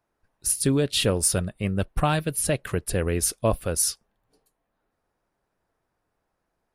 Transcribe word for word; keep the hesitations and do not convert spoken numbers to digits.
Stuart Chilson in the Private Secretary's office.